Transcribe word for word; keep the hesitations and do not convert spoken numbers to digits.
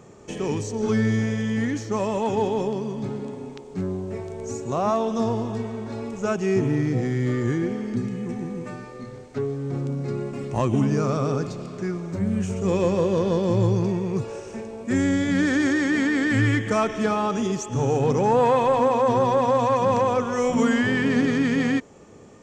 Что услышал, славно за деревьев погулять ты вышел, и как пьяный сторож